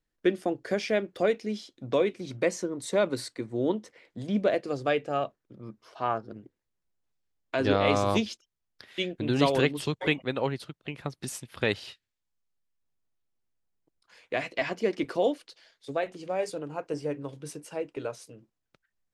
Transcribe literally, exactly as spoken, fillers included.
Bin von Köschem deutlich deutlich besseren Service gewohnt, lieber etwas weiter w fahren. Also, er ist Ja, richtig wenn du stinkend nicht sauer, du direkt musst zurückbringen wenn du auch nicht zurückbringen kannst, bisschen frech. Ja, er hat er hat die halt gekauft, soweit ich weiß, und dann hat er sich halt noch 'n bisschen Zeit gelassen.